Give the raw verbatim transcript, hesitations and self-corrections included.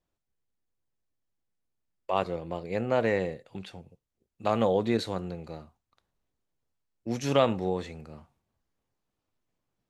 맞아. 막 옛날에 엄청 나는 어디에서 왔는가? 우주란 무엇인가?